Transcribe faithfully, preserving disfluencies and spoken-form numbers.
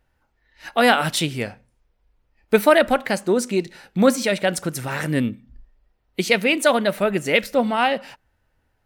Euer Archie hier. Bevor der Podcast losgeht, muss ich euch ganz kurz warnen. Ich erwähne es auch in der Folge selbst nochmal,